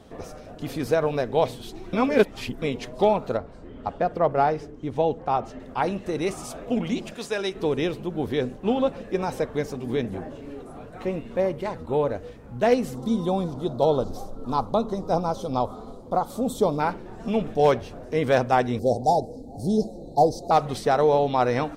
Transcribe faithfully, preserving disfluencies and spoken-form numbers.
que fizeram negócios não meramente contra a Petrobras e voltados a interesses políticos eleitoreiros do governo Lula e na sequência do governo Dilma. Quem pede agora dez bilhões de dólares na banca internacional para funcionar não pode, em verdade, em verdade, vir ao estado do Ceará ou ao Maranhão